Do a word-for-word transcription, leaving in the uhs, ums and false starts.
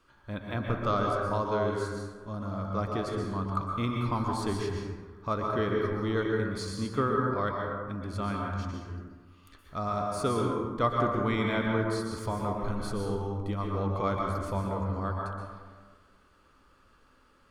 and empathize others on a Black History Month in conversation, how to create a career in the sneaker, art, and design industry. Uh, so Doctor Dwayne Edwards, the founder of Pencil, Dion Walcott, who's the founder of Marked,